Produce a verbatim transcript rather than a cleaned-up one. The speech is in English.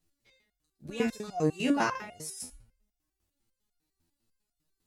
We have to call you guys